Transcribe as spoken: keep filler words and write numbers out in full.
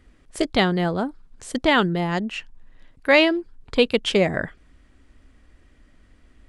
Sit down, Ella. Sit down, Madge. Graham, take a chair.